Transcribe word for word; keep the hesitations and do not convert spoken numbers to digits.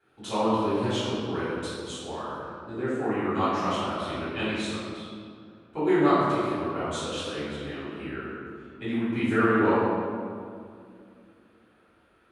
Ultimately, has to operate until it's water, and therefore you are not trespassing in any sense. But we are not particular about such things down here, and you would be very well